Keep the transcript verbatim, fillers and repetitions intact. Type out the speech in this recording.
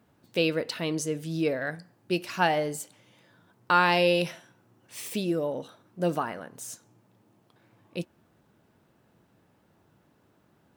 favorite times of year because I feel the violence.